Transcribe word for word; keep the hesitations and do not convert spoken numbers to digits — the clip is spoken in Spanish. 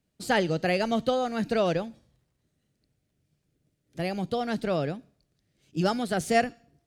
algo, traigamos todo nuestro oro, traigamos todo nuestro oro y vamos a hacer